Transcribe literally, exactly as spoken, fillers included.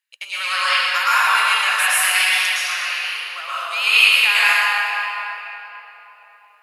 And you were like, I'm not going to be the best.